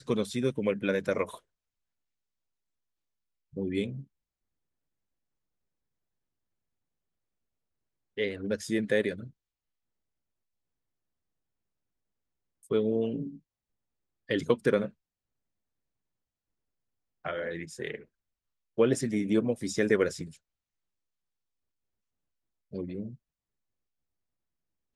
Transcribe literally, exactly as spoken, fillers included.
conocido como el planeta rojo? Muy bien. Eh, un accidente aéreo, ¿no? Fue un helicóptero, ¿no? A ver, dice, ¿cuál es el idioma oficial de Brasil? Muy bien.